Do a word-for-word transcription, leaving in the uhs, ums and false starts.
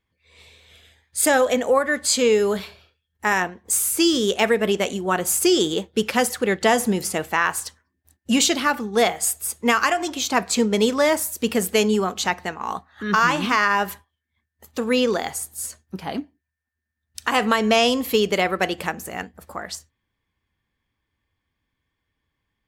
So in order to um, see everybody that you want to see, because Twitter does move so fast, you should have lists. Now, I don't think you should have too many lists because then you won't check them all. Mm-hmm. I have three lists. Okay. I have my main feed that everybody comes in, of course.